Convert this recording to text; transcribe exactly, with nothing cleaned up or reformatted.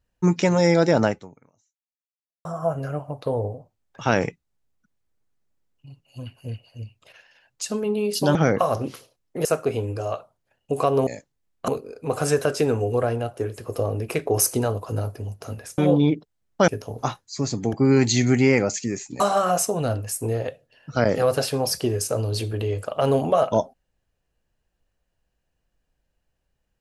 向けの映画ではないと思います。ああ、なるほど。はい。うんうんうん。ちなみに、そな、の、はい。あ、名作品が、他の、えあの、まあ、風立ちぬもご覧になってるってことなので、結構お好きなのかなって思ったんです普通に、はい。けど。あ、そうですね。僕、ジブリ映画好きですね。ああ、そうなんですね。いや、はい。私も好きです。あの、ジブリ映画。あの、まあ、あ、